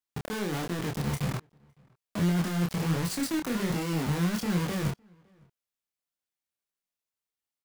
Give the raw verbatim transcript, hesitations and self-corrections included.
라디오를 들으세요. 아마도 지금 수술가들이 이용하시는데